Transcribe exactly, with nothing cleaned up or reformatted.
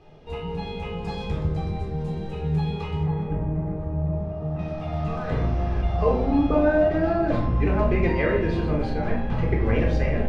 Oh, but uh, you know how big an area this is on the sky? Take a grain of sand,